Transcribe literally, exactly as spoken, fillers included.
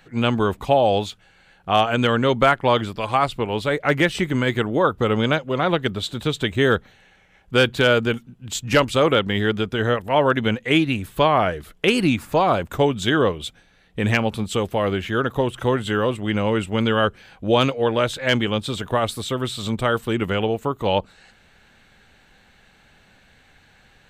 number of calls, uh, and there are no backlogs at the hospitals, I, I guess you can make it work. But I mean, I, when I look at the statistic here, that uh, that jumps out at me here, that there have already been eighty-five, eighty-five code zeros in Hamilton so far this year. And of course, code zeros, we know, is when there are one or less ambulances across the service's entire fleet available for call.